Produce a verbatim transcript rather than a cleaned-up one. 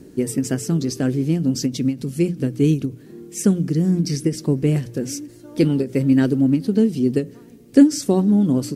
e a sensação de estar vivendo um sentimento verdadeiro são grandes descobertas que, num determinado momento da vida, transformam o nosso